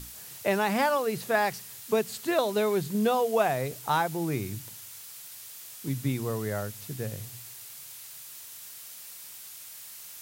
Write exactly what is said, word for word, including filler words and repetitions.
And I had all these facts, but still there was no way I believed we'd be where we are today.